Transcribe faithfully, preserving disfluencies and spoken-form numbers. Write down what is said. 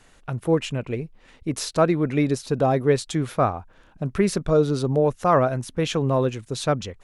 Unfortunately, its study would lead us to digress too far and presupposes a more thorough and special knowledge of the subject.